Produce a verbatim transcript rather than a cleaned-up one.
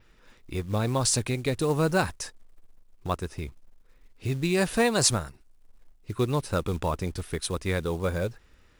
"If my master can get over that," muttered he, "he'd be a famous man." He could not help imparting to Fix what he had overheard.